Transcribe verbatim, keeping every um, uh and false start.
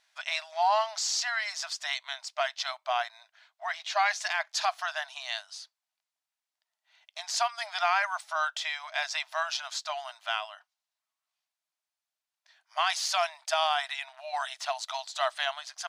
a long series of statements by Joe Biden where he tries to act tougher than he is, in something that I refer to as a version of stolen valor. My son died in war, he tells Gold Star families, except